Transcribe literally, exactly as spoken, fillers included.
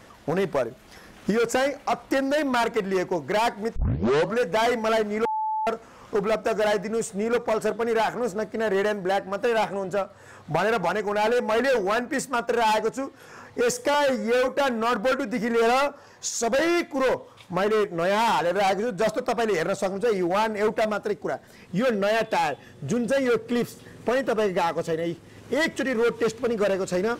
हुनै पर्यो। यो चाहिँ अत्यन्तै मार्केट लिएको ग्राहक मित्रले दाइ मलाई नीलो उपलब्ध गराइदिनुस्, नीलो पल्सर पनि राख्नुस् न, किन रेड एन्ड ब्ल्याक मात्रै राख्नुहुन्छ भनेर भनेको हुनाले मैले वान पिस मात्र राखेको छु। यसका एउटा नटबोल्टदेखि लिएर सबै कुरो मैले नयाँ हालेर राखेको छु। जस्तो तपाईले हेर्न सक्नुहुन्छ यो वान एउटा मात्रै कुरा, यो नयाँ टायर जुन चाहिँ यो क्लिप्स पनि तपाईको गएको छैन, एकचोटि रोड टेस्ट पनि गरेको छैन।